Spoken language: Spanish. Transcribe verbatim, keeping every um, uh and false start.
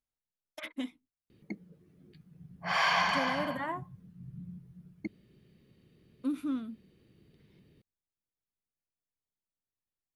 Yo la verdad, ujú,